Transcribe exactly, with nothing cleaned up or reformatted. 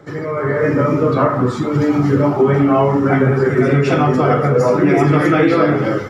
In terms of not misusing, you know, going out and there is a restriction also happens.